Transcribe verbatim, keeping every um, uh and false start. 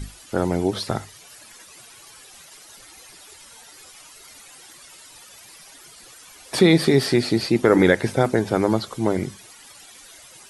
pero me gusta. Sí, sí, sí, sí, sí, pero mira que estaba pensando más como en,